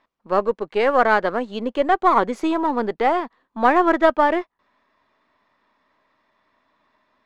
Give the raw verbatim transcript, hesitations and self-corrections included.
வகுப்புக்கே வராதவன் இன்னைக்கு என்னப்பா அதிசயமா வந்துட்ட? மழை வருதா பாரு.